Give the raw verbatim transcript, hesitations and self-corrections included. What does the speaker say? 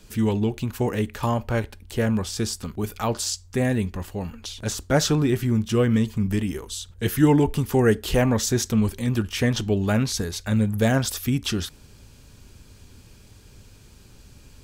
if you are looking for a compact camera system with outstanding performance, especially if you enjoy making videos. If you are looking for a camera system with interchangeable lenses and advanced features,